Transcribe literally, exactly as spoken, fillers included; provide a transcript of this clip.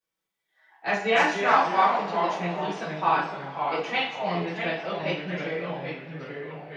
As the astronaut walked into the translucent pod, it transformed into an opaque material.